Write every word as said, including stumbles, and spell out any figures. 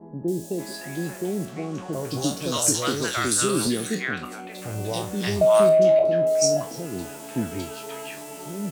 They said we don't want to be different. And we want to be complementary to you.